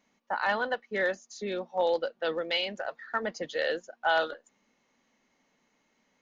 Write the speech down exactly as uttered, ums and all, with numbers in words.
The island appears to hold the remains of hermitages of